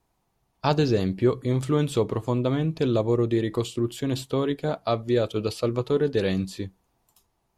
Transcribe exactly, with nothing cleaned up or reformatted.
Ad esempio, influenzò profondamente il lavoro di ricostruzione storica avviato da Salvatore De Renzi.